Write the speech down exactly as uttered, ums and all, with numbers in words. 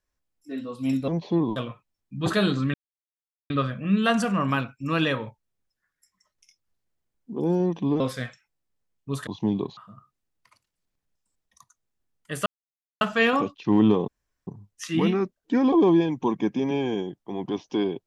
del dos mil doce. Búscalo. Búscalo del dos mil doce. Un Lancer normal, no el Evo. doce. Busca. dos mil doce. ¿Está feo? Está chulo. Sí. Bueno, yo lo veo bien porque tiene como que este